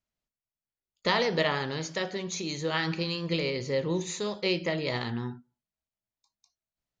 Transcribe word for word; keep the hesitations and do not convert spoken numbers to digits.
Tale brano è stato inciso anche in inglese, russo e italiano.